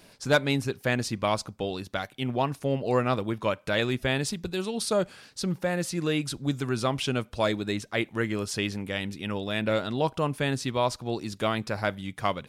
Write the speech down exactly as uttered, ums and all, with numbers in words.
So that means that fantasy basketball is back in one form or another. We've got daily fantasy, but there's also some fantasy leagues with the resumption of play with these eight regular season games in Orlando, and Locked On Fantasy Basketball is going to have you covered.